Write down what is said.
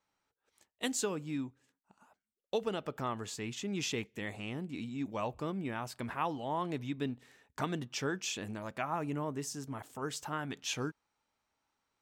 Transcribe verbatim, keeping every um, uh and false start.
And so you open up a conversation, you shake their hand, you, you welcome, you ask them, how long have you been coming to church? And they're like, oh, you know, this is my first time at church.